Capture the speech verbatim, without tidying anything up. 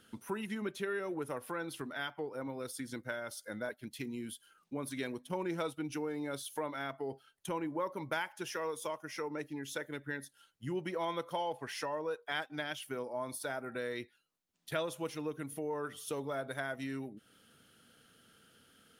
preview material with our friends from Apple M L S Season Pass, and that continues once again with Tony Husband joining us from Apple. Tony, welcome back to Charlotte Soccer Show, making your second appearance. You will be on the call for Charlotte at Nashville on Saturday. Tell us what you're looking for. So glad to have you.